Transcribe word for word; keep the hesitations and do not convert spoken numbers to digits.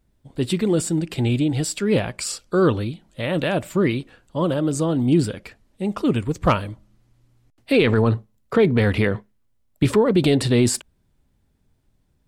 that you can listen to Canadian History X early and ad-free on Amazon Music, included with Prime. Hey everyone, Craig Baird here. Before I begin today's